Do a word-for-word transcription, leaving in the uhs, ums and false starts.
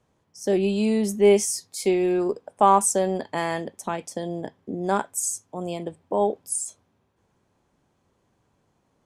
So you use this to fasten and tighten nuts on the end of bolts.